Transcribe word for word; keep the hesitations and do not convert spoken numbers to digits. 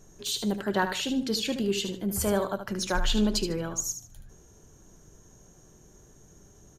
in the production, distribution, and sale of construction materials.